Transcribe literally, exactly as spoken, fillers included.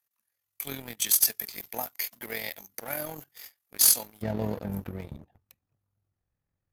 Plumage is typically black, grey and brown, with some yellow and green.